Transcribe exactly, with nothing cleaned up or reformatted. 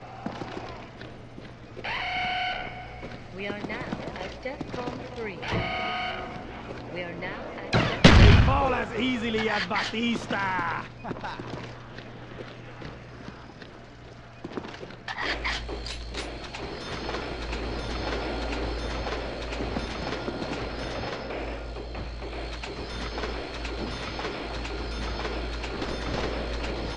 We are now at DEFCON three. We are now at DEFCON three. They fall as easily as Batista!